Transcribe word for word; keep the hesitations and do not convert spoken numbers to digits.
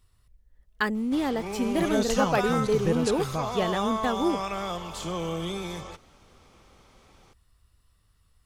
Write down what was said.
అన్నీ అలా చిందరవందరగా పడి ఉండే రూమ్లో ఎలా ఉంటావు?